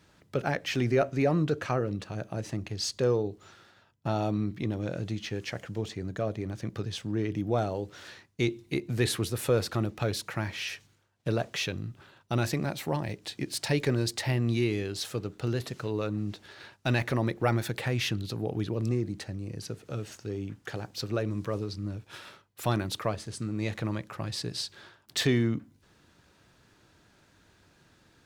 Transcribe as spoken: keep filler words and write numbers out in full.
But actually, the the undercurrent, I, I think, is still, um, you know, Aditya Chakraborty in The Guardian, I think, put this really well. It, it this was the first kind of post-crash election, and I think that's right. It's taken us ten years for the political and and economic ramifications of what was, well, nearly ten years of, of the collapse of Lehman Brothers and the finance crisis and then the economic crisis to